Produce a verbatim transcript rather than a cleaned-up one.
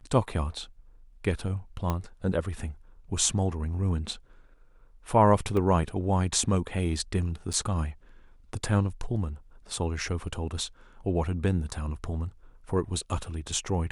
Stockyards, ghetto, plant, and everything were smouldering ruins. Far off to the right, a wide smoke haze dimmed the sky. The town of Pullman, the soldier chauffeur told us, or what had been the town of Pullman, for it was utterly destroyed.